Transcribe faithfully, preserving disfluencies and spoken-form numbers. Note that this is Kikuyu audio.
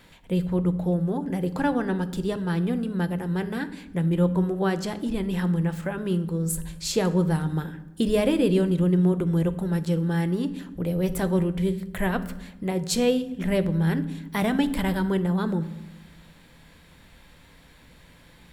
Rĩ kũndũ kũmũ na rĩkoragwo na makĩria ma nyoni magana mana na mĩrongo mũgwanja iria nĩ hamwe na flamingos cia gũthama. Iria rĩrĩ rĩonirwo nĩ mũndũ mwerũ kuma Jerumani ũrĩa wetagwo Ludwig Krapf na J. Rebmann arĩa maikaraga mwena wa